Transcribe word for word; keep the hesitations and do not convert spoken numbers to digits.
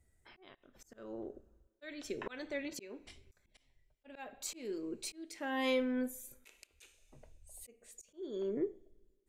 So thirty-two. one and thirty-two. What about two? two times sixteen